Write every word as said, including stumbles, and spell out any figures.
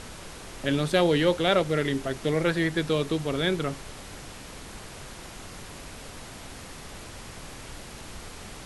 Él no se abolló, claro, pero el impacto lo recibiste todo tú por dentro.